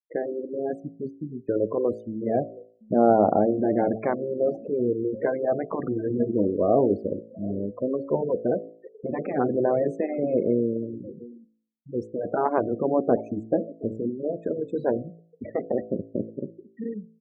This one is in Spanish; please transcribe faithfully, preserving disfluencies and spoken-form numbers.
caerme así justo y yo lo conocía, a, a indagar caminos que nunca había recorrido y yo digo, wow, o sea, no conozco Bogotá. Mira que alguna vez eh, eh, estuve trabajando como taxista hace muchos, muchos años.